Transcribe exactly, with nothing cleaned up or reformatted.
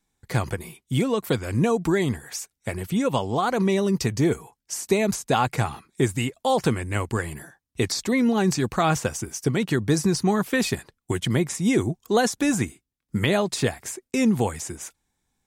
company, you look for the no-brainers. And if you have a lot of mailing to do, Stamps dot com is the ultimate no-brainer. It streamlines your processes to make your business more efficient, which makes you less busy. Mail checks, invoices,